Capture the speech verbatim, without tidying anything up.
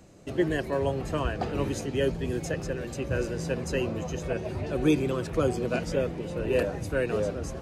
It's been there for a long time, and obviously the opening of the Tech Centre in two thousand seventeen was just a, a really nice closing of that circle. So yeah, it's very nice. Yeah.